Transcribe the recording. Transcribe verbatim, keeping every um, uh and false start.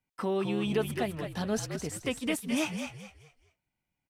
こういう色使いも楽しくて素敵ですね。